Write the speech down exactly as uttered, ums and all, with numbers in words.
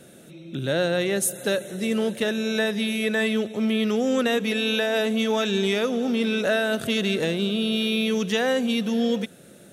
لا يستأذنك الذين يؤمنون بالله واليوم الآخر أن يجاهدوا